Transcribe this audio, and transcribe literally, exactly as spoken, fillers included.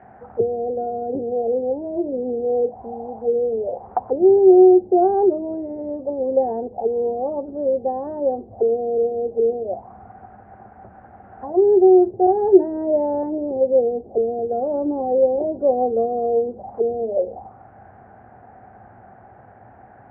Целую гулянку вжидаем впереди. Душевная невесело моей головушке.